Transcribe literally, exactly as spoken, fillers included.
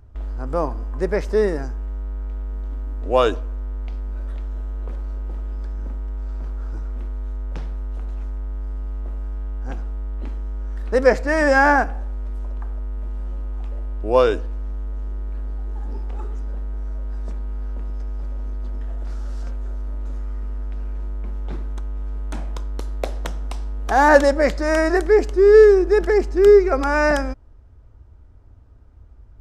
Ah bon, dépêche-toi. Hein? Oui. Hein? Dépêche-toi, hein? Oui. Hein, dépêche-toi, dépêche-toi, dépêche-toi quand même.